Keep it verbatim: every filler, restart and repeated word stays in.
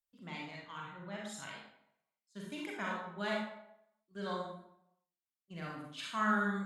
magnet on her website. So think about what little, you know, charm